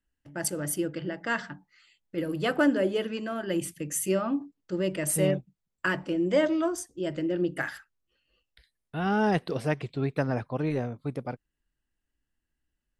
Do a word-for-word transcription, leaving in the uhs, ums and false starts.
espacio vacío que es la caja. Pero ya cuando ayer vino la inspección, tuve que hacer Sí. atenderlos y atender mi caja. Ah, esto, o sea que estuviste andando a las corridas, fuiste para